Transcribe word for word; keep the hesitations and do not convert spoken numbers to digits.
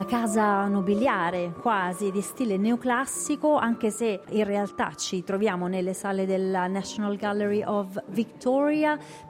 casa nobiliare quasi di stile neoclassico, anche se in realtà ci troviamo nelle sale della National Gallery of Victoria,